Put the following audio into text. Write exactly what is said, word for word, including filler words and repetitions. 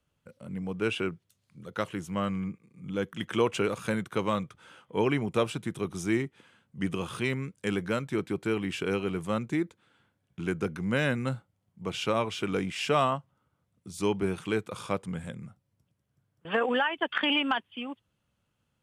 אני מודה שלקח לי זמן לקלוט שאכן התכוונת. אורלי, מוטב שתתרכזי בדרכים אלגנטיות יותר להישאר רלוונטית, לדגמן בשער של האישה, זו בהחלט אחת מהן. ואולי תתחילי מהציוט